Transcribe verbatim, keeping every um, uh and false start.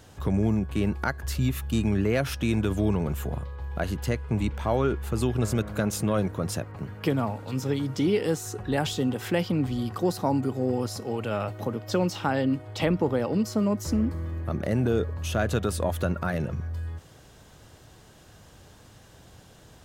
Kommunen gehen aktiv gegen leerstehende Wohnungen vor. Architekten wie Paul versuchen es mit ganz neuen Konzepten. Genau, unsere Idee ist, leerstehende Flächen wie Großraumbüros oder Produktionshallen temporär umzunutzen. Am Ende scheitert es oft an einem.